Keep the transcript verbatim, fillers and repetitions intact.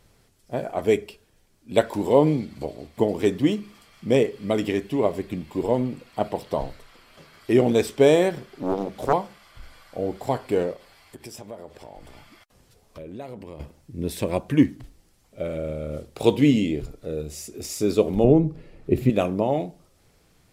hein, avec la couronne bon, qu'on réduit, mais malgré tout avec une couronne importante. Et on espère, ou on croit, on croit que, que ça va reprendre. Euh, l'arbre ne saura plus euh, produire euh, ces hormones, et finalement,